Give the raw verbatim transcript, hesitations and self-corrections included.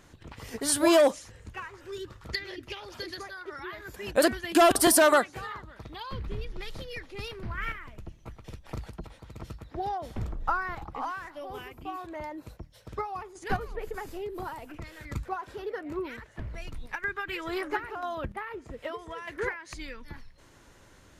This is real. What? Guys, leave. There's a ghost in the server. I repeat, there's, there's a ghost in the server. No, he's making your game lag. Whoa. Alright, alright, hold laggy? the phone, man. Bro, I just no. ghost making my game lag. Okay, no, Bro, I can't even move. Everybody leave the code. Guys, it will lag crash you.